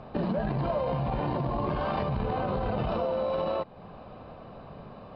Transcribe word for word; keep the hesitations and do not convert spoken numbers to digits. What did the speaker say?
Let it go!